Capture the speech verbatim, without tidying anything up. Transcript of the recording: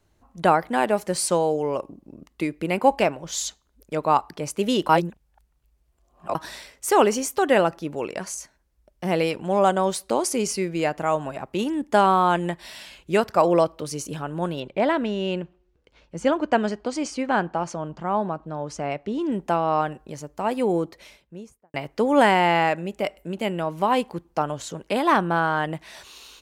Dark Night of the Soul-tyyppinen kokemus, joka kesti viikon. Se oli siis todella kivulias. Eli mulla nousi tosi syviä traumoja pintaan, jotka ulottu siis ihan moniin elämiin. Ja silloin kun tämmöiset tosi syvän tason traumat nousee pintaan ja sä tajuut, mistä ne tulee, miten, miten ne on vaikuttanut sun elämään,